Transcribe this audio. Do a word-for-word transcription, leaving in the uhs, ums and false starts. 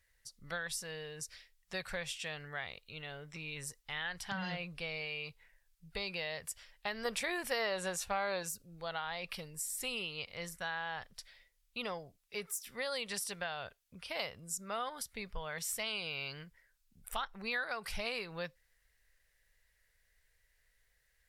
versus the Christian right, you know, these anti-gay bigots. And the truth is, as far as what I can see, is that, you know, it's really just about kids. Most people are saying we are okay with